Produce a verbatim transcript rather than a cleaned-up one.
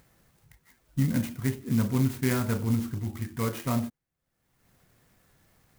Ihm entspricht in der Bundeswehr der Bundesrepublik Deutschland